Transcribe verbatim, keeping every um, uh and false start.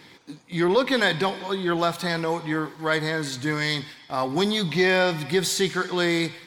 You're looking at, don't let your left hand know what your right hand is doing. Uh, when you give, give secretly.